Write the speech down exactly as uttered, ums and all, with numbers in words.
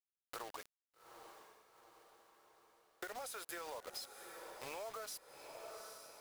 Rūgai. Pirmasis dialogas. Nuogas